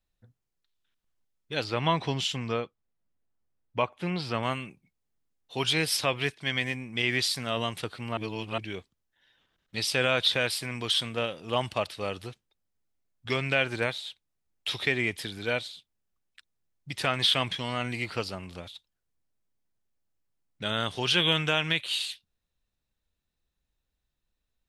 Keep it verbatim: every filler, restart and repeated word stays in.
Ya zaman konusunda baktığımız zaman hocaya sabretmemenin meyvesini alan takımlar yolu diyor. Mesela Chelsea'nin başında Lampard vardı. Gönderdiler. Tuchel'i getirdiler. Bir tane Şampiyonlar Ligi kazandılar. Yani hoca göndermek